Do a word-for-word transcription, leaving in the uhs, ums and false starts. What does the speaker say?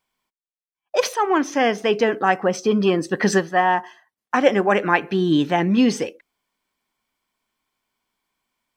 If someone says they don't like West Indians because of their, I don't know what it might be, their music,